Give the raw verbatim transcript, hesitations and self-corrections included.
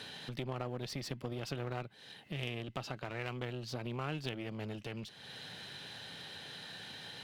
L'última hora a veure si se podia celebrar eh, el passacarrera amb els animals, evidentment el temps